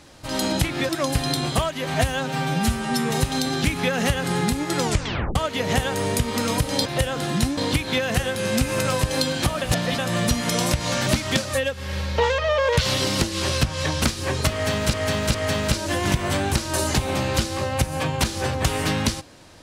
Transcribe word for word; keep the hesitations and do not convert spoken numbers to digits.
Keep your head up, hold your head up. Keep your head up, moving on. Hold your head up, moving on. Head up, keep your head up, moving on. Hold your head up, moving on. Keep your head up.